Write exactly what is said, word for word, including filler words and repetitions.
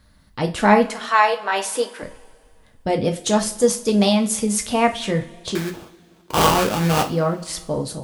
I tried to hide my secret, but if justice demands his capture, Chief, I am at your disposal.